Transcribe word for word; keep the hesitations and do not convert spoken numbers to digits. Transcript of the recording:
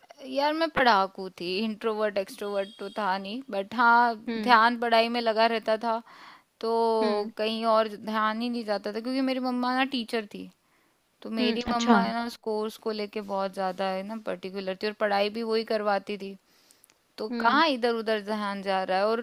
यार मैं पढ़ाकू थी, इंट्रोवर्ट एक्सट्रोवर्ट तो था नहीं, बट हाँ हम्म। ध्यान पढ़ाई में लगा रहता था। तो हम्म। कहीं और ध्यान ही नहीं जाता था, क्योंकि मेरी मम्मा ना टीचर थी। तो हम्म। मेरी अच्छा। मम्मा है ना उस कोर्स को लेके बहुत ज्यादा है ना पर्टिकुलर थी, और पढ़ाई भी वही करवाती थी। तो हम्म। कहाँ इधर उधर ध्यान जा रहा है। और